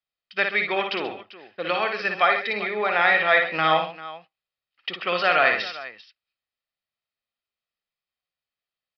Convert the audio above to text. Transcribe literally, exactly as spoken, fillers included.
that we go to. The Lord is inviting you and I right now to close our eyes